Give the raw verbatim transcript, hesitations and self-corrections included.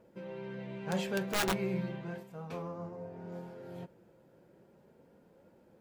aspetta libertà.